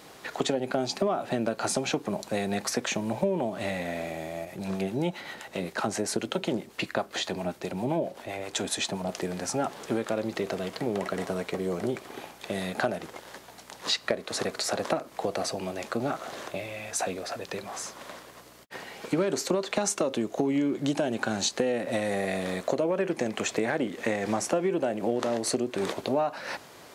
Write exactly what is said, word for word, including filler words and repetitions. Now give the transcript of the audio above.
こちらに関してはフェンダーカスタムショップのネックセクションの方の人間に完成する時にピックアップしてもらっているものをチョイスしてもらっているんですが、上から見ていただいてもお分かりいただけるようにかなりしっかりとセレクトされたクォーターソーのネックが採用されています。いわゆるストラトキャスターというこういうギターに関して、えー、こだわれる点としてやはり、えー、マスタービルダーにオーダーをするということは